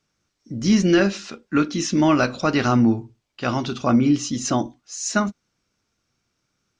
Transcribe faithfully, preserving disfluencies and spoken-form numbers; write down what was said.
dix-neuf lotissement la Croix des Rameaux, quarante-trois mille six cents Saint-Cyr